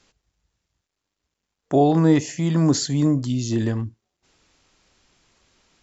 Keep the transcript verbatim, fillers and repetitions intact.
полные фильмы с вин дизелем